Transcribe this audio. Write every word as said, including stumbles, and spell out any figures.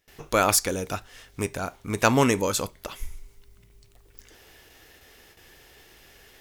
askeleita, mitä, mitä moni voisi ottaa.